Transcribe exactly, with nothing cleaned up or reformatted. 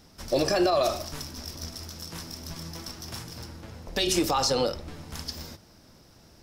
我们看到了，悲剧发生了。